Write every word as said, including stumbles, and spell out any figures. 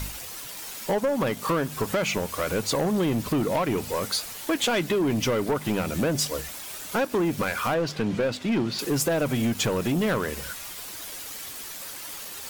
Although my current professional credits only include audiobooks, which I do enjoy working on immensely, I believe my highest and best use is that of a utility narrator.